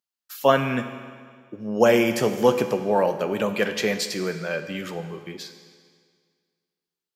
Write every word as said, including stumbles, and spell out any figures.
fun way to look at the world that we don't get a chance to in the, the usual movies.